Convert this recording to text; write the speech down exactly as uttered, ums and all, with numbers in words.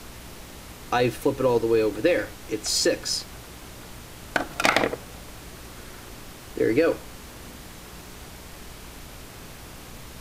I flip it all the way over there. It's six. There you go.